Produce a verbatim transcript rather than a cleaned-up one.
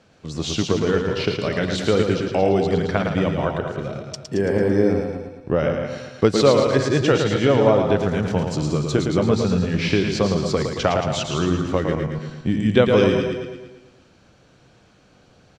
was the super lyrical shit. Like, I just feel like there's always going to kind of be a market for that. Yeah, hell yeah. Right. But so, it's interesting because you have a lot of different influences, though, too. Because I'm listening to your shit, some of it's like chopped and screwed, fucking. You, you definitely.